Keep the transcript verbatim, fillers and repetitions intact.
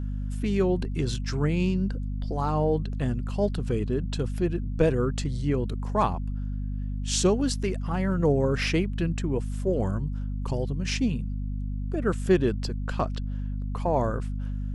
field is drained, plowed, and cultivated to fit it better to yield a crop, so is the iron ore shaped into a form called a machine, better fitted to cut, carve,